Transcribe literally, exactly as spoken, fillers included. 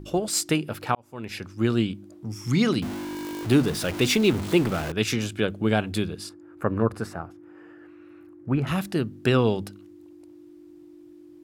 whole state of California should really, really do this. Like, they shouldn't even think about it. They should just be like, we got to do this from north to south. We have to build